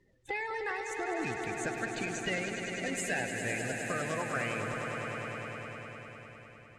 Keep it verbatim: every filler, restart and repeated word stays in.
Fairly nice little week, except for Tuesday and Saturday, for a little rain.